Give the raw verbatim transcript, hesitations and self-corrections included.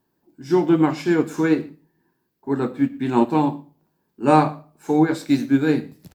Jour de marché au de fouet, qu'on l'a pu depuis longtemps, là, faut voir ce qui se buvait.